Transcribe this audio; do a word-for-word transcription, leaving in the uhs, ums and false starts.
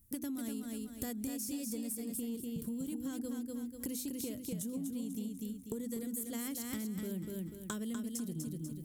തദ്ദേശീയ ജനസംഖ്യയിൽ ഭൂരിഭാഗവും കൃഷിക്ക് ജൂം രീതി, ഒരുതരം സ്ലാഷ് ആൻഡ് ബേൺ അവലംബിച്ചിരുന്നു.